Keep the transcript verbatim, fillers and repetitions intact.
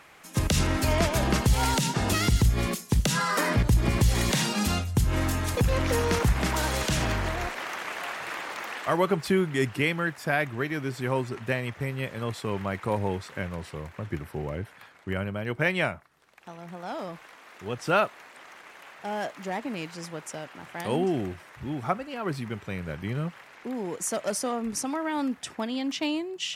All right, welcome to Gamer Tag Radio. This is your host, Danny Pena, and also my co-host, and also my beautiful wife, Rihanna Manuel Pena. Hello, hello. What's up? Uh, Dragon Age is what's up, my friend. Oh, ooh, how many hours have you been playing that? Do you know? Ooh, so so I'm somewhere around twenty and change.